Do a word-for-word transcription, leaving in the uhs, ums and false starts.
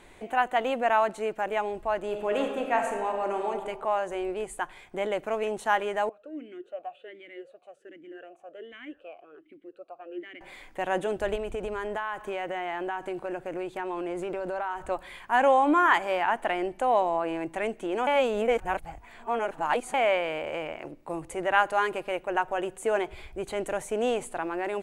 Entrata libera, oggi parliamo un po' di politica, si muovono molte cose in vista delle provinciali d'autunno, c'è da scegliere il successore di Lorenzo Dellai che non ha più potuto candidare per raggiunto limiti di mandati ed è andato in quello che lui chiama un esilio dorato a Roma e a Trento, in Trentino, e Onor Weiss è considerato anche che quella coalizione di centrosinistra, magari un